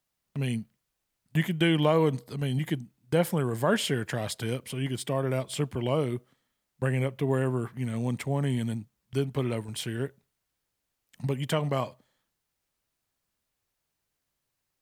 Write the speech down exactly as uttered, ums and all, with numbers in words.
I mean, you could do low and I mean, you could definitely reverse your tri-step. So you could start it out super low, bring it up to wherever, you know, one twenty and then, then put it over and sear it. But you're talking about